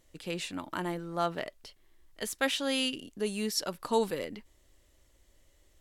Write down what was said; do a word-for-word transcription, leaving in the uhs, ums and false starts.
educational, and I love it, especially the use of COVID.